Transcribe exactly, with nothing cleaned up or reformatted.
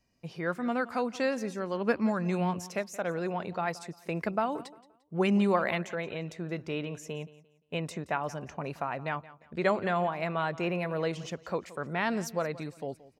I hear from other coaches. These are a little bit more nuanced tips that I really want you guys to think about when you are entering into the dating scene in two thousand twenty-five. Now, if you don't know, I am a dating and relationship coach for men, is what I do full